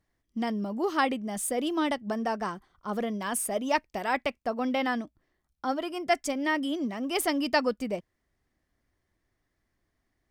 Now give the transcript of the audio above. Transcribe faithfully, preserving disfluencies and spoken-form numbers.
ನನ್ ಮಗು ಹಾಡಿದ್ನ ಸರಿ ಮಾಡಕ್ ಬಂದಾಗ ಅವ್ರನ್ನ ಸರ್ಯಾಗ್ ತರಾಟೆಗ್ ತಗೊಂಡೆ ನಾನು. ಅವ್ರಿಗಿಂತ ಚೆನ್ನಾಗಿ ನಂಗೇ ಸಂಗೀತ ಗೊತ್ತಿದೆ.